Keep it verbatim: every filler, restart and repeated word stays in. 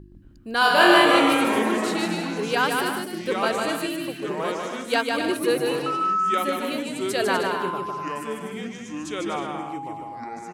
ناگالینڈ حکومت چھِ ریاست تہٕ مرکزی حکومت یا کُنہِ ذٲتی ذٔریعہٕ چلاونہٕ یِوان۔